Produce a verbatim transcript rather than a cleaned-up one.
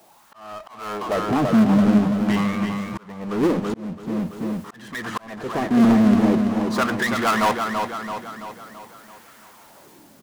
uh, other like being living in the room. I just made this random seven things you gotta know.